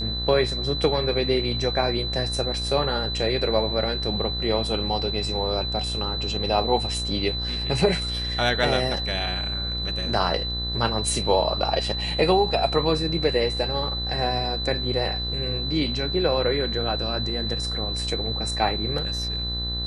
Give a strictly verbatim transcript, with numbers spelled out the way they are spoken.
Poi, soprattutto quando vedevi giocavi in terza persona, cioè io trovavo veramente obbrobrioso il modo che si muoveva il personaggio, cioè mi dava proprio fastidio. Mhm. Però, Vabbè, quello è eh, perché Bethesda. dai, ma non si può, dai. Cioè. E comunque, a proposito di Bethesda, no? Eh, per dire, mh, di giochi loro, io ho giocato a The Elder Scrolls, cioè comunque a Skyrim. Eh sì.